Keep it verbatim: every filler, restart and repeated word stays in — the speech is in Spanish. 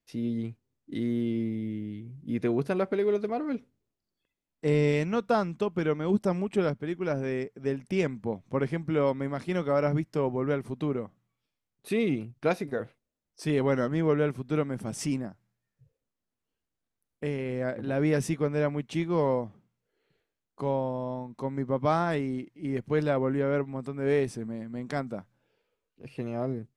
Sí. ¿Y, y te gustan las películas de Marvel? Eh, no tanto, pero me gustan mucho las películas de, del tiempo. Por ejemplo, me imagino que habrás visto Volver al Futuro. Sí, clásicas. Sí, bueno, a mí Volver al Futuro me fascina. Eh, a- la vi así cuando era muy chico con, con mi papá y, y después la volví a ver un montón de veces. Me, me encanta. Es genial.